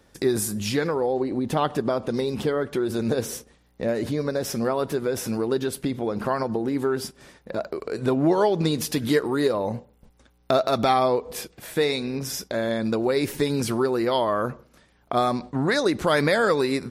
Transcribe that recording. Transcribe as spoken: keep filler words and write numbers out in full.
is general. We, we talked about the main characters in this, uh, humanists and relativists and religious people and carnal believers. Uh, the world needs to get real uh, about things and the way things really are. Um, really, primarily,